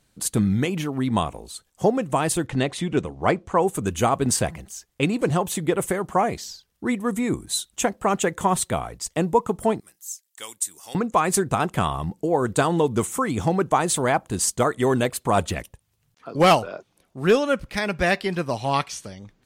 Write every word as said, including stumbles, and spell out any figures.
to major remodels, HomeAdvisor connects you to the right pro for the job in seconds and even helps you get a fair price. Read reviews, check project cost guides, and book appointments. Go to home advisor dot com or download the free HomeAdvisor app to start your next project. Well, that. reeling it kind of back into the Hawks thing,